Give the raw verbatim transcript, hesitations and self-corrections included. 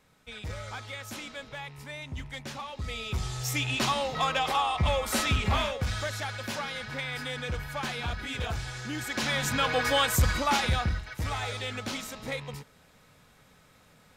I guess even back then you can call me C E O of the R O C, ho. Fresh out the frying pan into the fire. I be the music biz number one supplier. Fly it in a piece of paper.